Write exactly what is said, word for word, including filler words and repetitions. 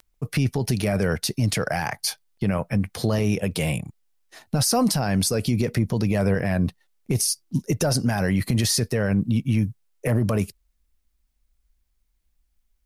people together to interact, you know, and play a game. Now, sometimes like you get people together and it's, it doesn't matter. You can just sit there and you, you everybody